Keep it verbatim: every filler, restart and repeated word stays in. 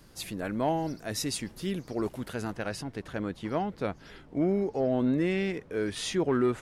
finalement assez subtile, pour le coup très intéressante et très motivante, où on est euh, sur le